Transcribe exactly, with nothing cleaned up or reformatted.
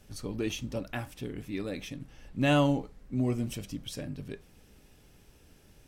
consolidation done after the election. Now, more than fifty percent of it